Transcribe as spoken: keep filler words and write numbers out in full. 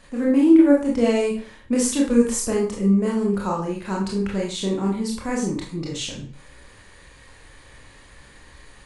The remainder of the day Mister Booth spent in melancholy contemplation on his present condition.